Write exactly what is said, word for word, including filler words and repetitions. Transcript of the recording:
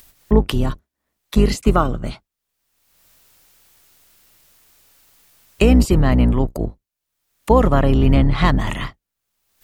Lukija Kirsti Valve. Ensimmäinen luku. Porvarillinen hämärä.